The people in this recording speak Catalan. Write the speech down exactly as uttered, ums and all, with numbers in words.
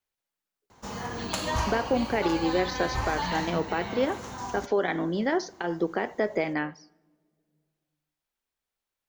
Va conquerir diverses parts de Neopàtria que foren unides al ducat d'Atenes.